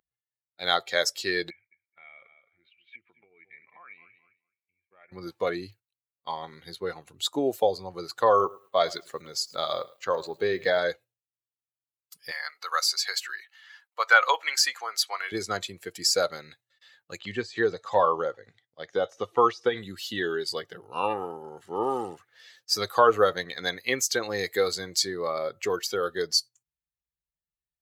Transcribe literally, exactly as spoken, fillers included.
an outcast kid uh, who's super bullied named Arnie. He's riding with his buddy on his way home from school, falls in love with his car, buys it from this uh, Charles LeBay guy, and the rest is history. But that opening sequence, when it is nineteen fifty-seven, like, you just hear the car revving. Like, that's the first thing you hear is, like, the roar, roar. So the car's revving, and then instantly it goes into uh, George Thorogood's